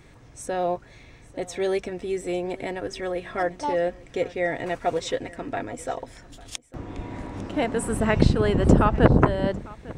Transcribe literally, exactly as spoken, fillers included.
So it's really confusing, and it was really hard to get here, and I probably shouldn't have come by myself. Okay, this is actually the top of the